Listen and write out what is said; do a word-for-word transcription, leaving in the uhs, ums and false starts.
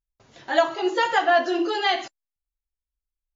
Alors comme ça, tu vas de me connaître.